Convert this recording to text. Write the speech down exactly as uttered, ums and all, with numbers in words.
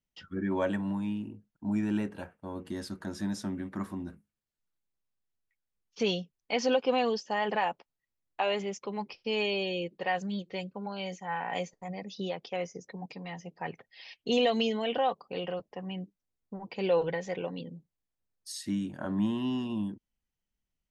pero igual es muy, muy de letra, como que sus canciones son bien profundas. Sí, eso es lo que me gusta del rap. A veces como que transmiten como esa, esa energía que a veces como que me hace falta. Y lo mismo el rock, el rock también como que logra hacer lo mismo. Sí, a mí